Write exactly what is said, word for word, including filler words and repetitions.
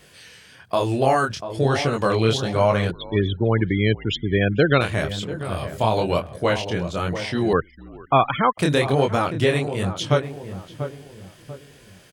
a large portion of our listening audience is going to be interested in. They're going to have some uh, follow-up questions, I'm sure. Uh, how can they go about getting in touch?